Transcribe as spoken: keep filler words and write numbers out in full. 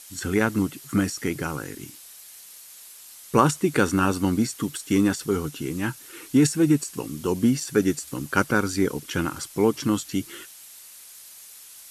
zhliadnuť v mestskej galérii. Plastika s názvom Vystúp z tieňa svojho tieňa je svedectvom doby, svedectvom katarzie občana a spoločnosti,